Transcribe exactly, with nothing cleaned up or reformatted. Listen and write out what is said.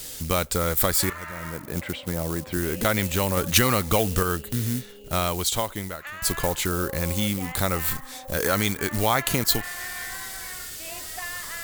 but uh, if I see a headline that interests me, I'll read through it. A guy named Jonah Jonah Goldberg mm-hmm. uh, was talking about cancel culture, and he kind of, I mean, why cancel